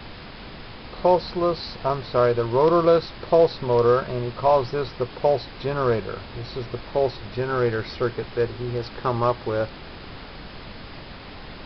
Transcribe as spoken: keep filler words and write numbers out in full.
pulseless, I'm sorry, the rotorless pulse motor, and he calls this the pulse generator. This is the pulse generator circuit that he has come up with.